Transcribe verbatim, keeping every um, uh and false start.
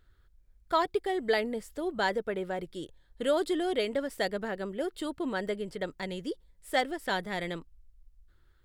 Cortical బ్లైండ్నెస్తో బాధపడేవారికి రోజులో రెండవ సగభాగంలో చూపు మందగించడం అనేది సర్వసాధారణం.